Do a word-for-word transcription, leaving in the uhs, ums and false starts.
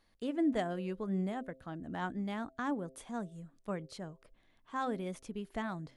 Even though you will never climb the mountain now, I will tell you, for a joke, how it is to be found.